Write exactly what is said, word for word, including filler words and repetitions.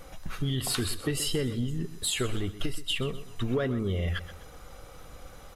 Il se spécialise sur les questions douanières.